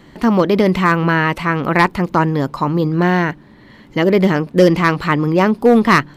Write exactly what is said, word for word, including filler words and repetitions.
ทั้งหมดได้เดินทางมาทางรัฐทางตอนเหนือของเมียนมาแล้วก็ได้เดินทางเดินทางผ่านเมืองย่างกุ้งค่ะ